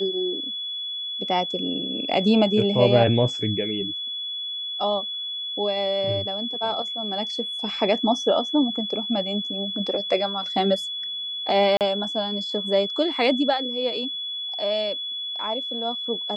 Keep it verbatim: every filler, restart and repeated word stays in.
بتاعت القديمة دي اللي الطابع هي المصري الجميل. اه مم. ولو انت بقى اصلا مالكش في حاجات مصر اصلا، ممكن تروح مدينتي، ممكن تروح التجمع الخامس، آه مثلا الشيخ زايد، كل الحاجات دي بقى اللي هي ايه، آه عارف اللي هو خروج